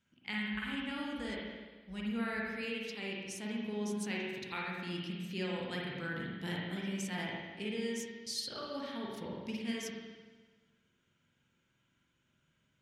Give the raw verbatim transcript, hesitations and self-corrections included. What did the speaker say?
And I know that when you are a creative type, setting goals inside of photography can feel like a burden. But like I said, it is so helpful because